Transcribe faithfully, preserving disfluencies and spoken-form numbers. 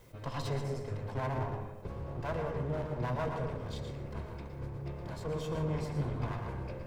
走り続けて止まらない。誰よりも長い距離を走っていた。それを証明するには